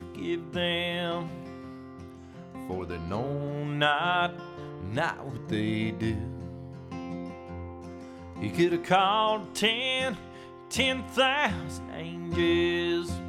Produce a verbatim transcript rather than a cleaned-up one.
Give them, for they know not, not what they do. He could have called ten, ten thousand angels,